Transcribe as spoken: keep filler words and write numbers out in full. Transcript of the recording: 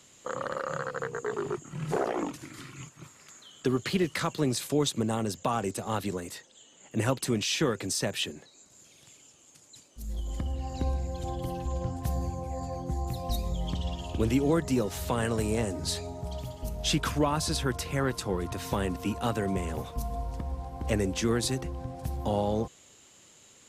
The repeated couplings force Manana's body to ovulate and help to ensure conception. When the ordeal finally ends, she crosses her territory to find the other male and endures it all